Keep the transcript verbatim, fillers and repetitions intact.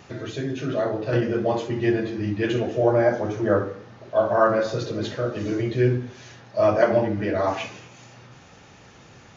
for signatures, I will tell you that once we get into the digital format, which we are, our R M S system is currently moving to, uh, that won't even be an option.